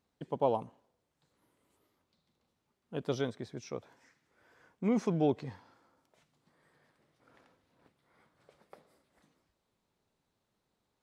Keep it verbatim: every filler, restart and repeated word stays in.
пополам. Это женский свитшот. Ну и футболки.